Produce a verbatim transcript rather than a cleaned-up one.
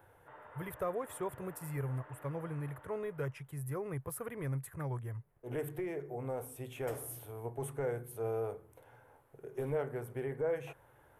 В лифтовой все автоматизировано. Установлены электронные датчики, сделанные по современным технологиям. Лифты у нас сейчас выпускаются энергосберегающие.